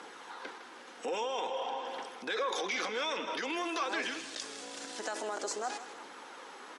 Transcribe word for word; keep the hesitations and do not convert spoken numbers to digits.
어, 내가 거기 가면 윤문도 아들 윤... Kita kumatos na